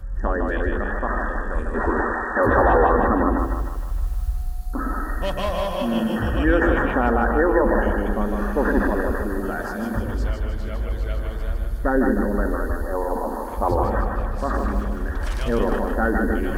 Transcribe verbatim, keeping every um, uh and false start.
Täällä Euroopassa on tosi paljon kyläisiä. Täysin olennainen Euroopan talous. Euroopan täysin